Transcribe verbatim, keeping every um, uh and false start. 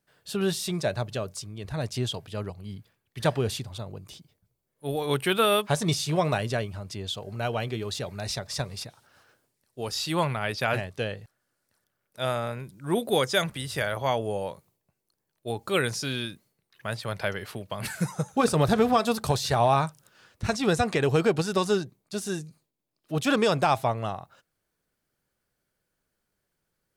是不是星展他比较有经验，他来接手比较容易，比较不会有系统上的问题？我我觉得还是你希望哪一家银行接手？我们来玩一个游戏，我们来想象一下。我希望哪一家？哎，对，嗯、呃，如果这样比起来的话，我我个人是蛮喜欢台北富邦。为什么？台北富邦就是口小啊，他基本上给的回馈不是都是就是，我觉得没有很大方啦。